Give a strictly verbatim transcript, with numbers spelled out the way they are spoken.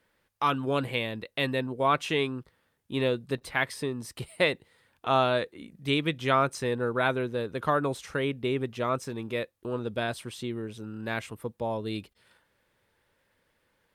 on one hand, and then watching, you know, the Texans get uh, David Johnson, or rather the, the Cardinals trade David Johnson and get one of the best receivers in the National Football League.